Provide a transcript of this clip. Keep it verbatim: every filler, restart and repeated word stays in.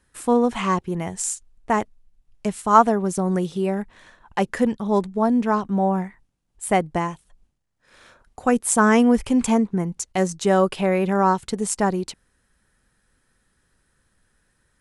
full of happiness, that, if Father was only here, I couldn't hold one drop more," said Beth, quite sighing with contentment as Joe carried her off to the study to